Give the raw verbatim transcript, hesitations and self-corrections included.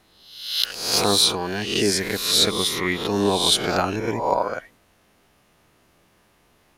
Sansone chiese che fosse costruito un nuovo ospedale per i poveri.